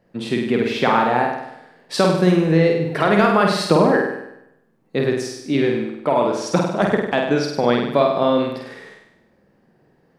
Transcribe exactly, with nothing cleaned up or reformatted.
should give a shot at something that kind of got my start, if it's even called a start at this point. But um,